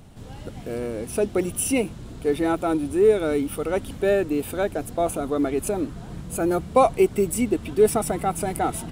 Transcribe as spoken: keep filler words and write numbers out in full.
Euh, seul politicien que j'ai entendu dire euh, il faudra qu'il paie des frais quand il passe la voie maritime. Ça n'a pas été dit depuis deux cent cinquante-cinq ans.